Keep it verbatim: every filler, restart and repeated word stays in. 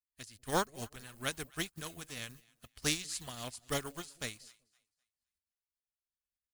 As he tore it open and read the brief note within, a pleased smile spread over his face.